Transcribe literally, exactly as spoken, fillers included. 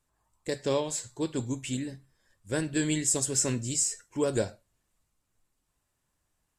quatorze côte aux Goupils, vingt-deux mille cent soixante-dix Plouagat